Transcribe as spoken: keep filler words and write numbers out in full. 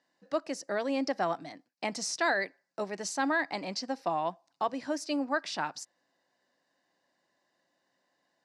The book is early in development, and to start, over the summer and into the fall, I'll be hosting workshops